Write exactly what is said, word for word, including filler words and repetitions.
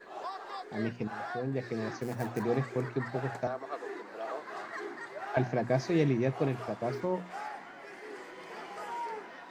a mi generación y a generaciones anteriores, porque un poco estábamos acostumbrados al fracaso y a lidiar con el fracaso